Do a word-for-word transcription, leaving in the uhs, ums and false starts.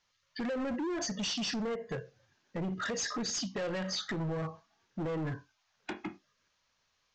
Je l'aime bien, cette chichounette. Elle est presque aussi perverse que moi, naine.